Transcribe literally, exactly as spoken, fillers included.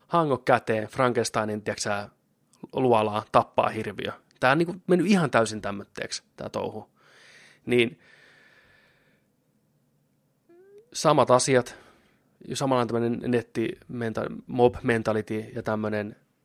hango käteen, Frankensteinin, tiedätkö luolaa, tappaa hirviö. Tämä on niin kuin mennyt ihan täysin tämmötteeksi, tämä touhu. Niin samat asiat, samanlainen tämmöinen netti, mob mentality ja tämmöinen